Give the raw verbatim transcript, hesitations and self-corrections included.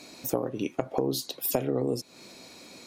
Authority opposed federalism.